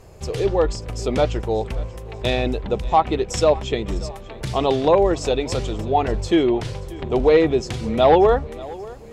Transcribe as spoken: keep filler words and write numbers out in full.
So it works symmetrical, and the pocket itself changes. On a lower setting, such as one or two, the wave is mellower,